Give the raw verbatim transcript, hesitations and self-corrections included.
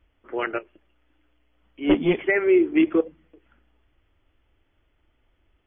Wonderful. Each time we, we go